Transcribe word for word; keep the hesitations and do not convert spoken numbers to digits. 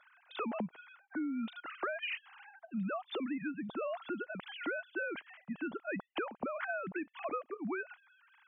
Someone who's fresh, not somebody who's exhausted and stressed out. He says, I don't know how they put up with